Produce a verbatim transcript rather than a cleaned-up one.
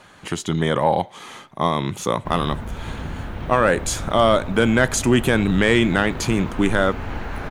interest in me at all. Um, so I don't know. All right. Uh, the next weekend, May nineteenth, we have